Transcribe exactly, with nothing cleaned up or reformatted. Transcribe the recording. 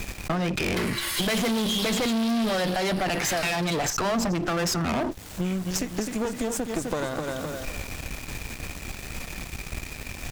¿no? De que ves el, ves el mínimo detalle para que se hagan las cosas y todo eso, ¿no? Sí, es que igual pienso que para... para...